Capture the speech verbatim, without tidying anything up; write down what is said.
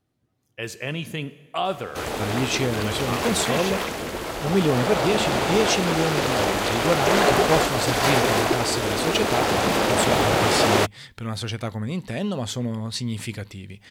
as anything other per ricevere la sua console, un milione per dieci, dieci milioni di euro di guadagni che possono servire per le tasse della società, per una società come Nintendo, ma sono significativi.